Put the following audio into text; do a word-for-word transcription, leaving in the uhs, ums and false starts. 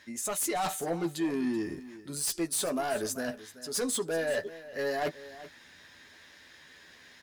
e saciar a fome de, dos expedicionários, né? Se você não souber... É,